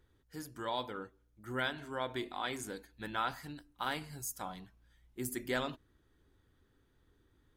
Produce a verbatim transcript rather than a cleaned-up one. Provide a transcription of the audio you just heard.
His brother, Grand Rabbi Isaac Menachem Eichenstein, is the gallant